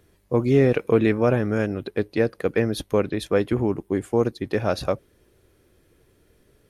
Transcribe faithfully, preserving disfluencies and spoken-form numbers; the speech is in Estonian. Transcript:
Ogier oli varem öelnud, et jätkab M-spordis vaid juhul, kui Fordi tehas hakkab